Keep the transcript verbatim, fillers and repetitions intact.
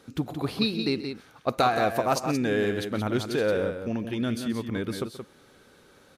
Du kunne gå helt ind, og der er forresten, øh, hvis man har lyst til at bruge nogle griner en timer på nettet, så